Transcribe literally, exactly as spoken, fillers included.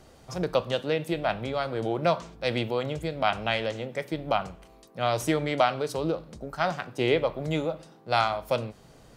sẽ được cập nhật lên phiên bản em i u i mười bốn đâu. Tại vì với những phiên bản này là những cái phiên bản uh, Xiaomi bán với số lượng cũng khá là hạn chế, và cũng như là phần